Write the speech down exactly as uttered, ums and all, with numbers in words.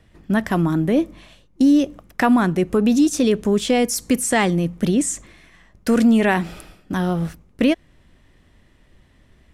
на команды. И команды победителей получают специальный приз турнира.